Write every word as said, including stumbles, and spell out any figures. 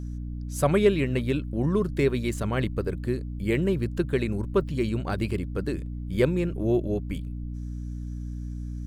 சமையல் எண்ணெயில் உள்ளூர் தேவையை சமாளிப்பதற்கு எண்ணெய் வித்துக்களின் உற்பத்தியையும் அதிகரிப்பது எம்என்ஓஓபி.